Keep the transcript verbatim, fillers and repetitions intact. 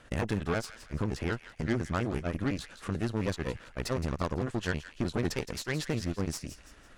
I helped him to dress and comb his hair and drew his mind away by degrees from the visible yesterday by telling him about the wonderful journey he was going to take and strange things he was going to see.